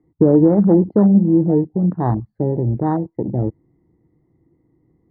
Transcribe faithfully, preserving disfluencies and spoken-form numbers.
爺爺好鍾意去觀塘瑞寧街食油